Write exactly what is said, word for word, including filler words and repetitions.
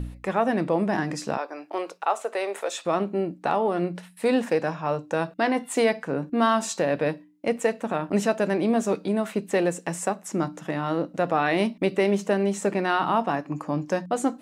gerade eine Bombe eingeschlagen und außerdem verschwanden dauernd Füllfederhalter, meine Zirkel, Maßstäbe et cetera. Und ich hatte dann immer so inoffizielles Ersatzmaterial dabei, mit dem ich dann nicht so genau arbeiten konnte, was